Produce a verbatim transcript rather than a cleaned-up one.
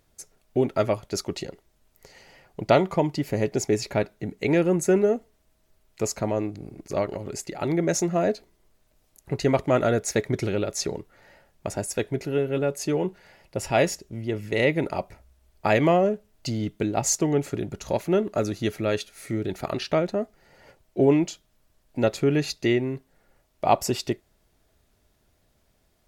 und einfach diskutieren. Und dann kommt die Verhältnismäßigkeit im engeren Sinne. Das kann man sagen, auch ist die Angemessenheit. Und hier macht man eine Zweck-Mittel-Relation. Was heißt Zweck-Mittel-Relation? Das heißt, wir wägen ab einmal die Belastungen für den Betroffenen, also hier vielleicht für den Veranstalter, und natürlich den beabsichtigten